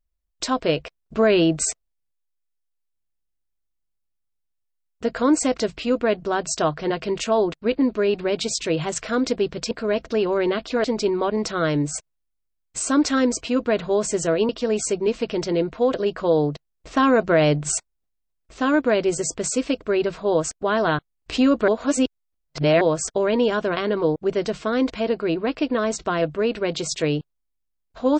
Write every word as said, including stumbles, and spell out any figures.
Topic: Breeds. The concept of purebred bloodstock and a controlled, written breed registry has come to be correctly or inaccurate in modern times. Sometimes purebred horses are inequally significant and importantly called thoroughbreds. Thoroughbred is a specific breed of horse, while a purebred horse or any other animal with a defined pedigree recognized by a breed registry. Horse